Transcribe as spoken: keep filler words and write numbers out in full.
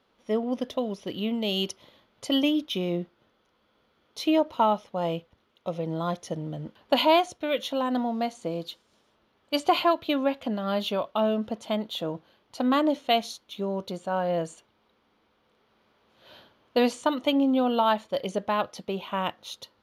all the tools that you need to lead you to your pathway of enlightenment. The Hare spiritual animal message is to help you recognize your own potential to manifest your desires. There is something in your life that is about to be hatched.